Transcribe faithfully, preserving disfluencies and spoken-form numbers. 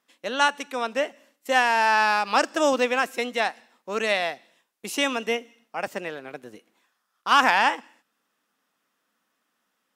எல்லாத்துக்கும் வந்து மருத்துவ உதவிலாம் செஞ்ச ஒரு விஷயம் வந்து வடசென்னையில் நடந்தது. ஆக